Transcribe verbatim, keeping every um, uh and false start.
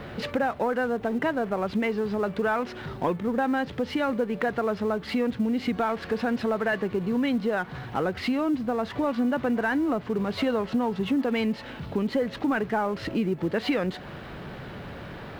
Vespre, hora de tancada de les meses electorals o el programa especial dedicat a les eleccions municipals que s'han celebrat aquest diumenge. Eleccions de les quals en dependran la formació dels nous ajuntaments, consells comarcals i diputacions.